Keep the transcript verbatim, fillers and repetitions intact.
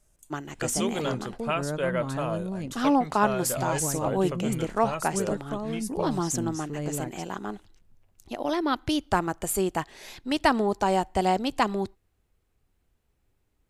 Mann näköisen elämän. Mä haluan kannustaa sua oikeasti rohkaistumaan, luomaan sun oman näköisen elämän. Ja olemaan piittaamatta siitä, mitä muut ajattelee, mitä muut